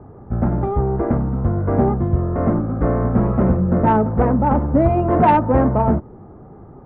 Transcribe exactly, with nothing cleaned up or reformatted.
About Grandpa, sing about Grandpa.